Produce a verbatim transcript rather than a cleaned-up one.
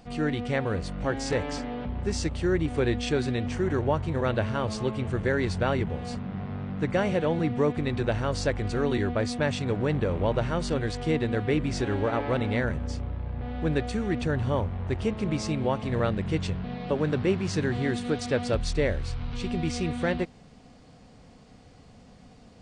Security cameras, part six. This security footage shows an intruder walking around a house looking for various valuables. The guy had only broken into the house seconds earlier by smashing a window while the house owner's kid and their babysitter were out running errands. When the two return home, the kid can be seen walking around the kitchen, but when the babysitter hears footsteps upstairs, she can be seen frantic